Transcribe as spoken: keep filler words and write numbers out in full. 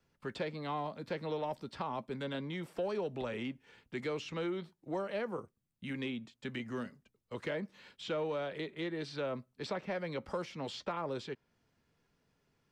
for taking, all, taking a little off the top, and then a new foil blade to go smooth wherever you need to be groomed. Okay? So uh, it, it is, um, it's like having a personal stylist.